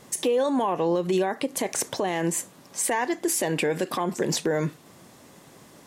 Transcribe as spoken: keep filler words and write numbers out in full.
scale model of the architect's plans sat at the center of the conference room.